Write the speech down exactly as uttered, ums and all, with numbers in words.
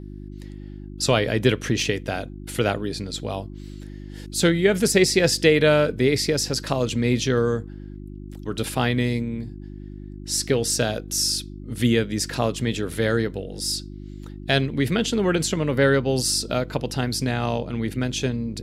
So I, I did appreciate that for that reason as well. So you have this A C S data. The A C S has college major. We're defining skill sets via these college major variables. And we've mentioned the word instrumental variables a couple times now, and we've mentioned